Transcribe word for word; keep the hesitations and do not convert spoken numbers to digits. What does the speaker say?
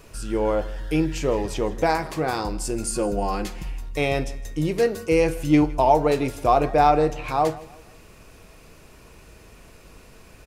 your intros, your backgrounds, and so on. And even if you already thought about it, how